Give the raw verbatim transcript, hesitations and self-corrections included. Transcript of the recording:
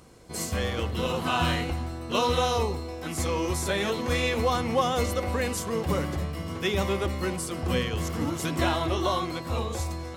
Sail, blow high, blow low, and so sailed we. One was the Prince Rupert, the other the Prince of Wales, cruising down along the coast.